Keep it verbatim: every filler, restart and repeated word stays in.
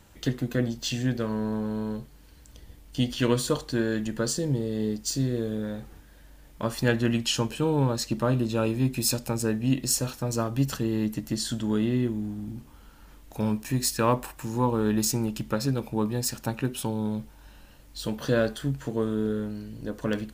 quelques cas litigieux dans... qui, qui ressortent euh, du passé, mais tu sais, euh, en finale de Ligue des Champions, à ce qui paraît, il est déjà arrivé que certains, habits, certains arbitres aient été soudoyés ou corrompus, et cetera, pour pouvoir euh, laisser une équipe passer. Donc on voit bien que certains clubs sont, sont prêts à tout pour, euh, pour la victoire.